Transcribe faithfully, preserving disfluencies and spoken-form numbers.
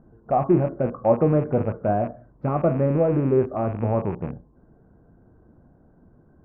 काफ़ी हद तक ऑटोमेट कर सकता है, जहाँ पर मैनुअल डिलेस आज बहुत होते हैं।